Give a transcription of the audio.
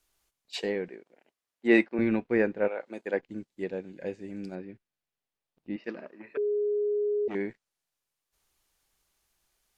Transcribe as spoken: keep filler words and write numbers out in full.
Chévere, weón. Y ahí como uno podía entrar a meter a quien quiera en- a ese gimnasio. Yo hice la... yo hice-